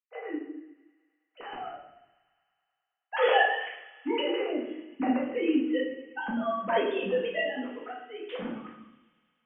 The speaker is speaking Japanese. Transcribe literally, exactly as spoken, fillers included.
昔、なんかスイーツ、あの、バイキングみたいなのとかっていけるの？